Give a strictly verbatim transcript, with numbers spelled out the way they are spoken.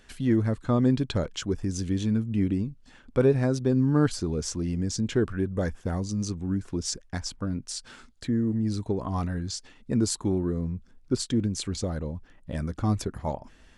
Few have come into touch with his vision of beauty, but it has been mercilessly misinterpreted by thousands of ruthless aspirants to musical honors in the schoolroom, the students' recital, and the concert hall.